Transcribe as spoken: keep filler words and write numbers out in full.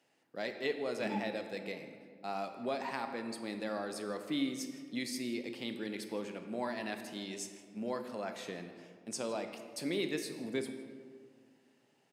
right? It was ahead of the game. Uh, what happens when there are zero fees? You see a Cambrian explosion of more N F Ts, more collection. And so like, to me, this, this